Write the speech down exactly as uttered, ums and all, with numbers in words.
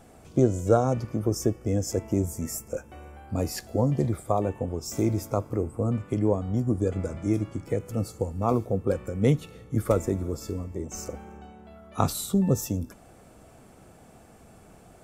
pesado que você pensa que exista. Mas quando ele fala com você, ele está provando que ele é o amigo verdadeiro que quer transformá-lo completamente e fazer de você uma bênção. Assuma-se então.